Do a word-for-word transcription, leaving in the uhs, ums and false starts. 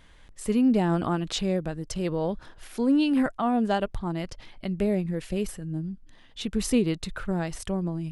sitting down on a chair by the table, flinging her arms out upon it, and burying her face in them, she proceeded to cry stormily.